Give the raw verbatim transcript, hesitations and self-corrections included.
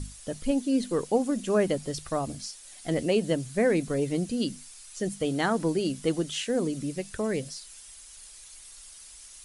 The Pinkies were overjoyed at this promise, and it made them very brave indeed, since they now believed they would surely be victorious.